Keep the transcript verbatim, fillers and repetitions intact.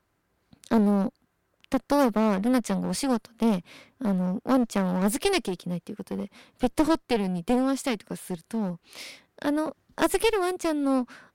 あの、例えば、ルナちゃんがお仕事で、あの、ワンちゃんを預けなきゃいけないっていうことで、ペットホテルに電話したりとかすると、あの、預けるワンちゃんの